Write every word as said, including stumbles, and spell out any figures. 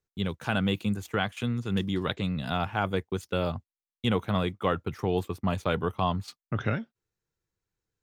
you know, kind of making distractions and maybe wrecking uh, havoc with the, you know, kind of like guard patrols with my cyber comms. Okay.